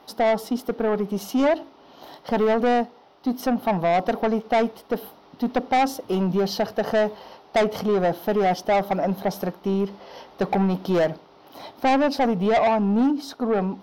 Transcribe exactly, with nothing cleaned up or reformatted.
stasies te prioritiseer, gereelde toetsing van waterkwaliteit te, toe te pas en deursigtige tydgelewe vir die herstel van infrastruktuur te kommunikeer. Verder sal die D A nie skroom